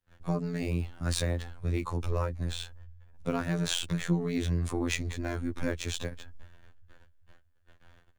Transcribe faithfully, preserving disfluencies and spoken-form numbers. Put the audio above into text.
"Pardon me," I said, with equal politeness, "but I have a special reason for wishing to know who purchased it."